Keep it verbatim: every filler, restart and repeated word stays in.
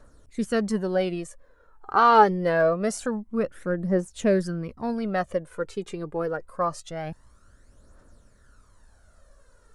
She said to the ladies, "Ah, no, Mister Whitford has chosen the only method for teaching a boy like Crossjay."